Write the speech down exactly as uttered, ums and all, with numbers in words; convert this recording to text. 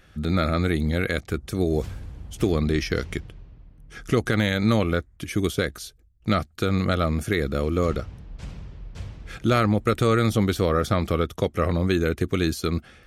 när han ringer ett ett två stående i köket. Klockan är noll ett tjugosex, natten mellan fredag och lördag. Larmoperatören som besvarar samtalet kopplar honom vidare till polisen